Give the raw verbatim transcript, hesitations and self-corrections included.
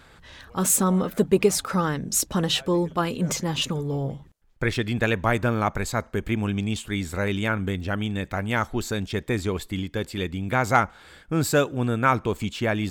are some of the biggest crimes punishable by international law. Președintele Biden l-a presat pe primul ministru israelian Benjamin Netanyahu să înceteze ostilitățile din Gaza, însă un înalt oficial